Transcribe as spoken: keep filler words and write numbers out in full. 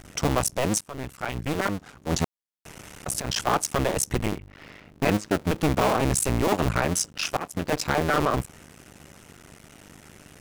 Thomas Benz von den Freien Wählern und Sebastian Schwarz von der S P D. Benz wird mit dem Bau eines Seniorenheims, Schwarz mit der Teilnahme am